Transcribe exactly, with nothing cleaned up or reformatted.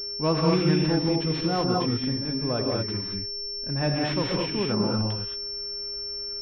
Well, Meehan told me just now that you seemed like it, and had yourself assured a moment.